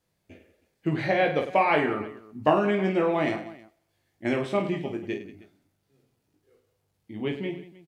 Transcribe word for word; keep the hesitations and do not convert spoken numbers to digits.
who had the fire burning in their lamp, and there were some people that didn't. You with me?